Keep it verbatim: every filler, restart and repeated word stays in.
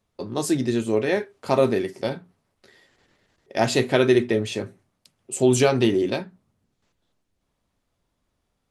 Nasıl gideceğiz oraya? Kara delikle. Ya şey kara delik demişim. Solucan deliğiyle.